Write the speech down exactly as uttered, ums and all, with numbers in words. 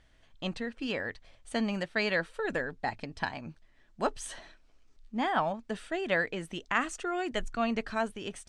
interfered, sending the freighter further back in time. Whoops. Now, the freighter is the asteroid that's going to cause the extinction